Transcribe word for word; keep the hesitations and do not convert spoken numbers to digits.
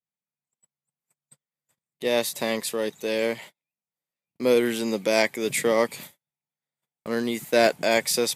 Gas tanks right there. Motors in the back of the truck. Underneath that access